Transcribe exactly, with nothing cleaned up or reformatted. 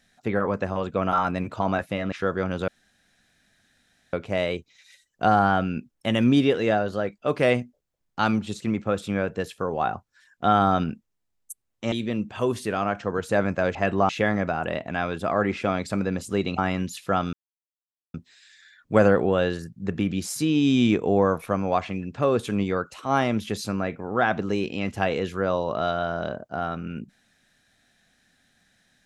figure out what the hell is going on, then call my family, sure everyone is okay. Um, and immediately I was like, okay, I'm just going to be posting about this for a while. Um, and even posted on October seventh, I was headline sharing about it. And I was already showing some of the misleading lines from whether it was the B B C or from the Washington Post or New York Times, just some like rapidly anti-Israel uh, um,